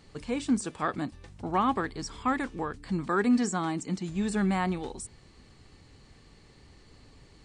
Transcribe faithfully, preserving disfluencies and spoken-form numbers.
applications department, Robert is hard at work converting designs into user manuals.